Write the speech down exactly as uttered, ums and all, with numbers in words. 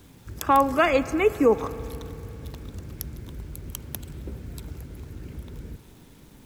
Kavga etmek yok.